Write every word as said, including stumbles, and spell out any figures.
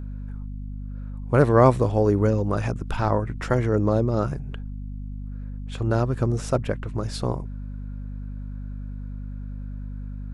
Whatever of the holy realm I had the power to treasure in my mind shall now become the subject of my song.